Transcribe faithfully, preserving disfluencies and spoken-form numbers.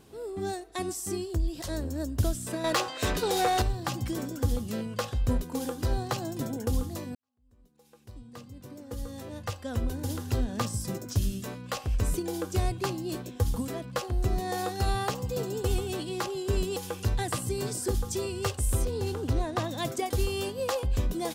Waan silih angkosan langgeuning ukur lamunan nada ka maha suci sing jadi gulatan diri asih suci sing jadi